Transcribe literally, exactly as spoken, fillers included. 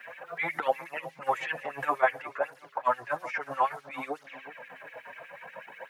predominant notion in the Vatican, quantum should not be used